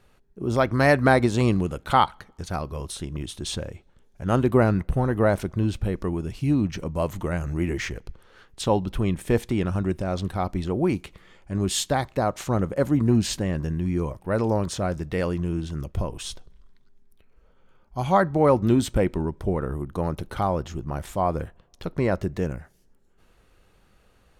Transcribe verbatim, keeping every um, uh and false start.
It was like Mad Magazine with a cock, as Al Goldstein used to say, an underground pornographic newspaper with a huge above-ground readership. It sold between fifty and one hundred thousand copies a week and was stacked out front of every newsstand in New York, right alongside the Daily News and the Post. A hard-boiled newspaper reporter who'd gone to college with my father took me out to dinner.